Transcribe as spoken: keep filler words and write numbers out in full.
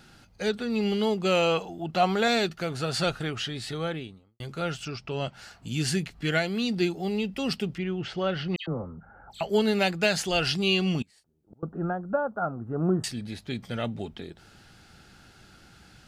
Это немного утомляет, как засахарившееся варенье. Мне кажется, что язык пирамиды, он не то что переусложнен, а он иногда сложнее мысли. Вот иногда там, где мысль действительно работает,